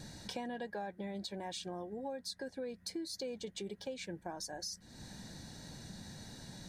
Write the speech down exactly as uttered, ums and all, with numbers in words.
Canada Gardner International Awards go through a two-stage adjudication process.